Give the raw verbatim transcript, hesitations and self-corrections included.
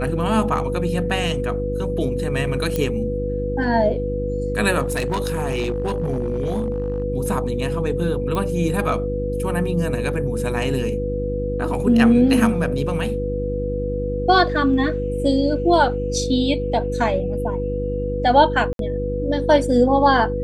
แต่คือมาม่าเปล่ามันก็มีแค่แป้งกับเครื่องปรุงใช่ไหมมันก็เค็มใช่ก็เลยแบบใส่พวกไข่พวกหมูหมูสับอย่างเงี้ยเข้าไปเพิ่มหรือบางทีถ้าแบบช่วงนั้นมีเงินหน่อยก็เป็นหมูสไลด์เลยแล้วของคุอืณแอมได้ทำมแบบนี้บ้างไหมก็ทำนะซื้อพวกชีสกับไข่มาใส่แต่ว่าผักเนี่ยไม่ค่อยซื้อเพราะว่า